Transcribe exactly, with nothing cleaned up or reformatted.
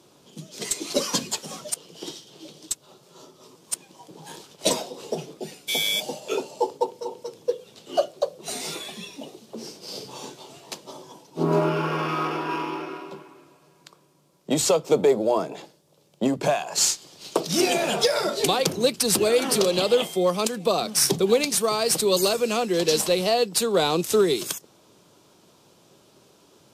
You suck the big one. You pass. Yeah! Yeah! Mike licked his way to another four hundred bucks. The winnings rise to eleven hundred as they head to round three.